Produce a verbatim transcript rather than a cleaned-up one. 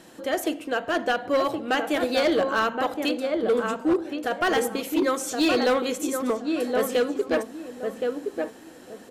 C'est que tu n'as pas d'apport matériel à apporter, donc du coup, tu n'as pas l'aspect financier et l'investissement. Parce qu'il y a beaucoup de personnes.